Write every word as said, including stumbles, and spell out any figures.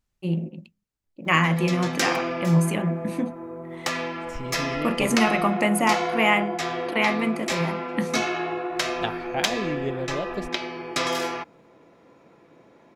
Y nada, tiene otra emoción. Sí, sí, sí, Porque es una porque... recompensa real, realmente real. Ajá, y de verdad, pues